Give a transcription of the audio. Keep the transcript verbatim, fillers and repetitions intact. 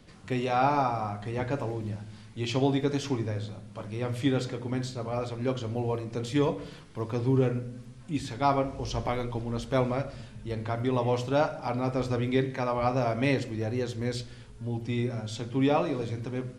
que hi ha, que hi ha a Catalunya. I això vol dir que té solidesa, perquè hi ha fires que comencen a vegades en llocs amb molt bona intenció, però que duren i s'acaben o s'apaguen com una espelma, i en canvi la vostra ha anat esdevinguent cada vegada més, vull dir, és més multisectorial i la gent també